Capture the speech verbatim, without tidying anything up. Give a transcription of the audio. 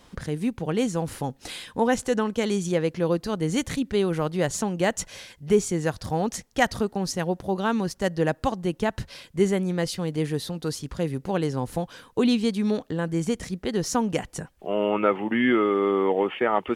prévu pour les enfants. On reste dans le Calaisis avec le retour des Étripés aujourd'hui à Sangatte dès seize heures trente. Quatre concerts au programme au stade de la Porte des Caps. Des animations et des jeux sont aussi prévus pour les enfants. Olivier Dumont, l'un des Étripés de Sangatte. On a voulu euh, refaire un peu